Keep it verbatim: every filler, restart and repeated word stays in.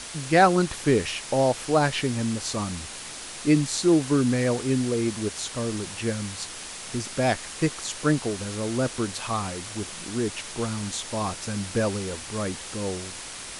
Gallant fish, all flashing in the sun, in silver mail inlaid with scarlet gems, his back thick sprinkled as a leopard's hide with rich brown spots and belly of bright gold.